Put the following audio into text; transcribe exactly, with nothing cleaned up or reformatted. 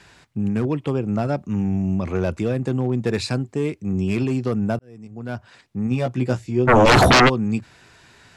No he vuelto a ver nada mm, relativamente nuevo interesante, ni he leído nada de ninguna ni aplicación, ni juego, ni